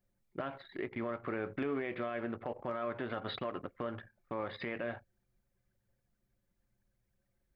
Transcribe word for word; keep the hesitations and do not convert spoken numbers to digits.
That's if you want to put a Blu-ray drive in the popcorn. Now it does have a slot at the front for a SATA.